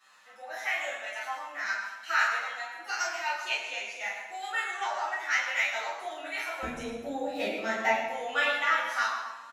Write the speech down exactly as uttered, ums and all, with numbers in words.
กูก็แค่เดินไปจะเข้าห้องน้ำผ่านไปตรงนั้นกูก็เอาเท้าเขี่ยเขี่ยเขี่ยกูก็ไม่รู้หรอกว่ามันหายไปไหนแต่ว่ากูไม่ได้ขโมยจริงกูเห็นมันแต่กูไม่ได้ขับ